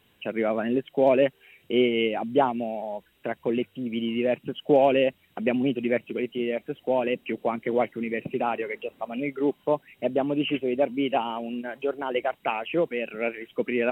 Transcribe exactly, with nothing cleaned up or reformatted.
ci arrivava nelle scuole, e abbiamo tra collettivi di diverse scuole, abbiamo unito diversi collettivi di diverse scuole, più anche qualche universitario che già stava nel gruppo, e abbiamo deciso di dar vita a un giornale cartaceo per riscoprire